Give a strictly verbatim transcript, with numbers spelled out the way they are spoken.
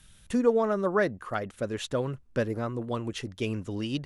Two to one on the red, cried Featherstone, betting on the one which had gained the lead.